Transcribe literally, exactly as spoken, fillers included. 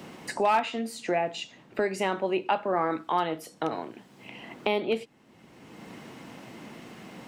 squash and stretch, for example, the upper arm on its own. And if